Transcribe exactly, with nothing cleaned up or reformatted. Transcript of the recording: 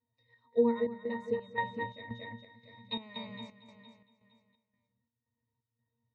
or I'm investing in my future. And